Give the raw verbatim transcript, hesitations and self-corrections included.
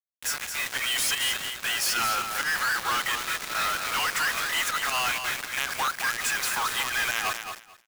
And you see these uh, very, very rugged uh, Neutrik Ethercon network connections for in and out.